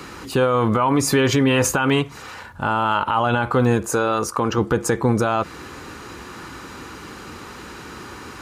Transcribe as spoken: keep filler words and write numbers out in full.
veľmi sviežými miestami, ale nakoniec skončil päť sekúnd za